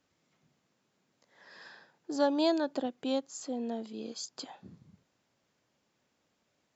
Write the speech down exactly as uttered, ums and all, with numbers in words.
замена трапеции на весте